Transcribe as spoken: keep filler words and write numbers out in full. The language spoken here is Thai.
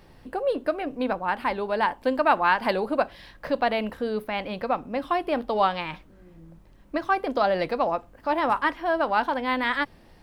ก็มีก็มีมีแบบว่าถ่ายรูปไว้แหละซึ่งก็แบบว่าถ่ายรูปคือแบบคือประเด็นคือแฟนเองก็แบบไม่ค่อยเตรียมตัวไงไม่ค่อยเตรียมตัวอะไรเลยก็บอกว่าเขาถามว่าอ่ะเธอแบบว่าขอแต่งงานนะ